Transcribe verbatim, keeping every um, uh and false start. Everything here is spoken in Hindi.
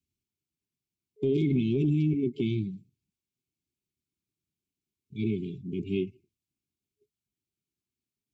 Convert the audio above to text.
कोई नावल है वो क्या है? अरे वाह, बधाई।